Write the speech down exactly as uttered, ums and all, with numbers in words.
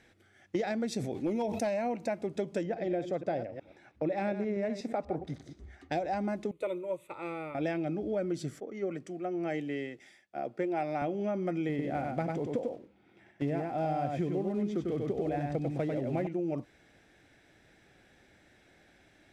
Ia ai mai se foi ngo tai au le tatou tau tai ai la so tai o le ale ai se fa porkiki ai le ama tau tala no fa le anga no ai mai se foi o le tulanga i le penga launga ma le bato to ia fioloro ni so to o le tamo fai mai lungo